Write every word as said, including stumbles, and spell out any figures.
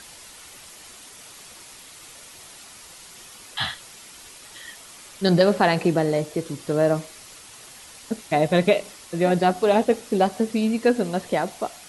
Non devo fare anche i balletti e tutto, vero? Ok, perché abbiamo già appurato che sull'atto fisico sono una schiappa.